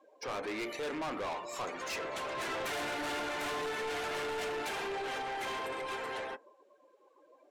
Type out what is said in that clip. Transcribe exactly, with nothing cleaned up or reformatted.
جاده کرمان را خواهید شد.